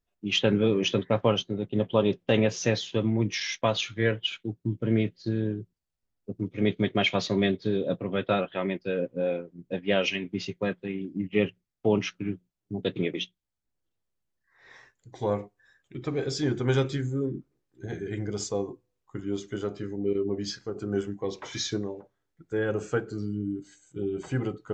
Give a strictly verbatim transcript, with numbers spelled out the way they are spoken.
E estando, estando cá fora, estando aqui na Polónia, tenho acesso a muitos espaços verdes, o que me permite, o que me permite muito mais facilmente aproveitar realmente a, a- a viagem de bicicleta e, e ver pontos que nunca tinha visto. Claro. Eu também, assim, eu também já tive. É, é engraçado, curioso, porque eu já tive uma, uma bicicleta mesmo quase profissional. Até era feita de eh, fibra de